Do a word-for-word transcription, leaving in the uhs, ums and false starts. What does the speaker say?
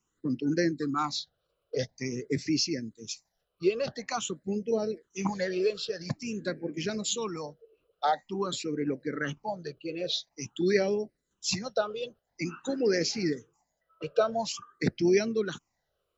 contundentes, más este, eficientes. Y en este caso puntual es una evidencia distinta porque ya no solo actúa sobre lo que responde quien es estudiado, sino también en cómo decide. Estamos estudiando las